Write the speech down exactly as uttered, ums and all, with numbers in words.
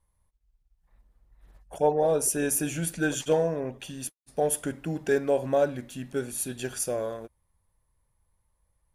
Crois-moi, c'est, c'est juste les gens qui pensent que tout est normal qui peuvent se dire ça.